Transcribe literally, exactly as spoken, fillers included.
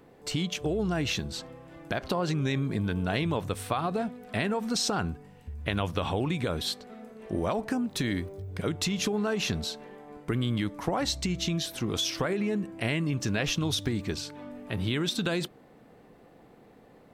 Teach all nations, baptizing them in the name of the Father and of the Son and of the Holy Ghost. Welcome to Go Teach All Nations, bringing you Christ teachings through Australian and international speakers. And here is today's